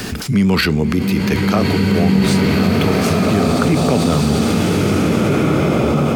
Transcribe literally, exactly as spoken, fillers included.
Mi možemo biti itekako ponosni na to, jer pripadamo